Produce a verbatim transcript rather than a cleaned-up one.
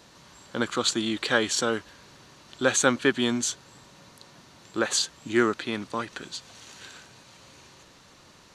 and across the U K, so less amphibians, less European vipers.